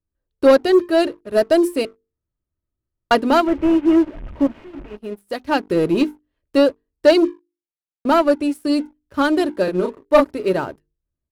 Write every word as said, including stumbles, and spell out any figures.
طوطن کٔر رتن سین پدماؤتی ہنٛز خوبصورتی ہٕنٛز سٮ۪ٹھاہ تعریف تہٕ تٔمۍ پدماؤتی سۭتۍ خانٛدر کرنُک پۄختہٕ اِرادٕ۔